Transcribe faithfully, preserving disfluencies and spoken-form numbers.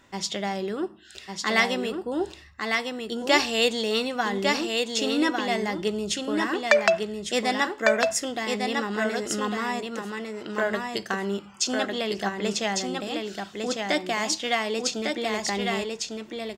mustard oil అలాగే మీకు అలాగే మీకు ఇంకా హెయిర్ లేని వాళ్ళు ఇంకా హెయిర్ చిన్న పిల్లల దగ్గర నుంచి చిన్న పిల్లల దగ్గర నుంచి ఏదైనా ప్రొడక్ట్స్ ఉంటాయి ఏదైనా ప్రొడక్ట్స్ మమా మమా ప్రొడక్ట్ కానీ చిన్న పిల్లలకి అప్లై చేయాలి చిన్న పిల్లలకి అప్లై చేయాలి క్యాస్టర్డ్ ఆయిల్ చిన్న పిల్లలకి ఆయిల్ చిన్న పిల్లలకి